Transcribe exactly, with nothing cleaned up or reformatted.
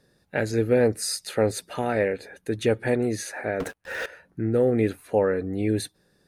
As events transpired, the Japanese had no need for a news